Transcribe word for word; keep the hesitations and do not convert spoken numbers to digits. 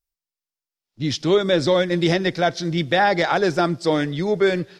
Die Ströme sollen in die Hände klatschen, die Berge allesamt sollen jubeln,